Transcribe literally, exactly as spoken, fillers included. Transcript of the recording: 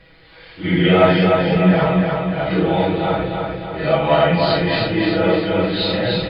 We realize that now, after a long time, that our minds cease to be able to understand.